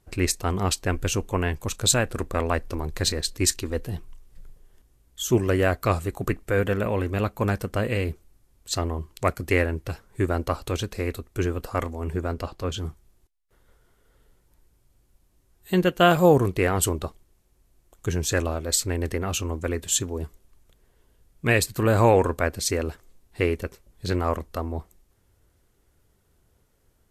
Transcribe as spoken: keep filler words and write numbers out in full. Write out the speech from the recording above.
listaan astianpesukoneen, koska sä et rupea laittamaan käsiäsi tiskiveteen. Sulle jää kahvikupit pöydälle, oli meillä koneita tai ei, sanon, vaikka tiedän, että hyvän tahtoiset heitot pysyvät harvoin hyvän tahtoisina. Entä tää Houruntien asunto? Kysyn selaillessani netin asunnon välityssivuja. Meistä tulee hourupäitä siellä, heität, ja se naurattaa mua.